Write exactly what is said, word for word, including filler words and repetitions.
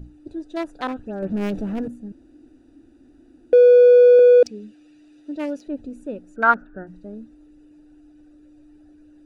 It was just after I was married to Hanson. And I was fifty-six last birthday.